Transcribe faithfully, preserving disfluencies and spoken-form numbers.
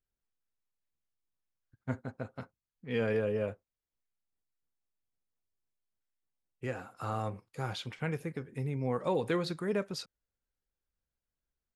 Yeah, yeah, yeah. Yeah. Um, gosh, I'm trying to think of any more. Oh, there was a great episode